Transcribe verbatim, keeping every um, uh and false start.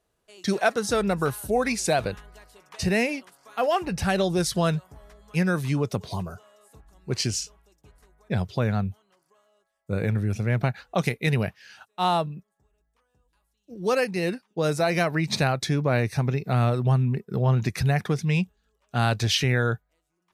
to episode number forty-seven. Today, I wanted to title this one Interview with the Plumber, which is, you know, play on the Interview with the Vampire. Okay, anyway, um, what I did was I got reached out to by a company, uh, one wanted to connect with me, uh, to share